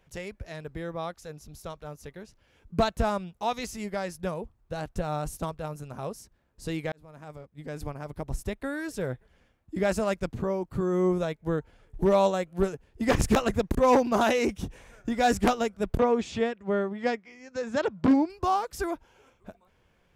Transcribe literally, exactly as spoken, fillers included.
tape and a beer box and some Stomp Down stickers. But um, obviously, you guys know that uh, Stomp Down's in the house. So you guys want to have a you guys want to have a couple stickers, or you guys are like the pro crew, like we're we're all like really, you guys got like the pro mic, you guys got like the pro shit. Where we got, is that a boom box or?